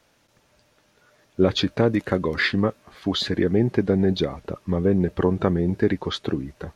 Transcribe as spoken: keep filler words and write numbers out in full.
La città di Kagoshima fu seriamente danneggiata, ma venne prontamente ricostruita.